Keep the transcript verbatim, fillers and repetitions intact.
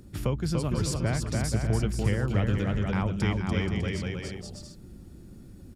Focuses on respect and supportive care rather than outdated labels.